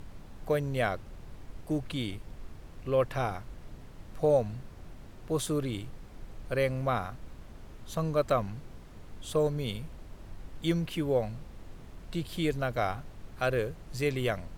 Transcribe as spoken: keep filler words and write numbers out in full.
कन्याक, कुकी, लथा, फोम, पचुरी, रेंगमा, संगतम, सौमी, यिमखिउंग, तिखिर नागा आरो जेलियांग।